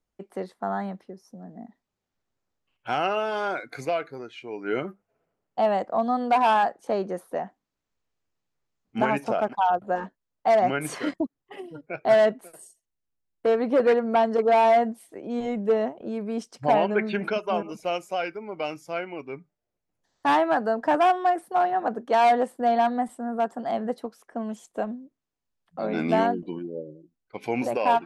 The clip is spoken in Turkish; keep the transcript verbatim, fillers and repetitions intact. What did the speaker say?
getir falan yapıyorsun hani. Ha, kız arkadaşı oluyor. Evet, onun daha şeycesi. Daha Manita. sokak ağzı. Evet. Manita. Evet. Tebrik ederim, bence gayet iyiydi. İyi bir iş Tamam da çıkardığımızı kim kazandı? düşünüyorum. Sen saydın mı? Ben saymadım. Saymadım. Kazanmasını oynamadık ya. Öylesine eğlenmesine zaten evde çok sıkılmıştım. O Aynen iyi yüzden oldu ya. Kafamız dağıldı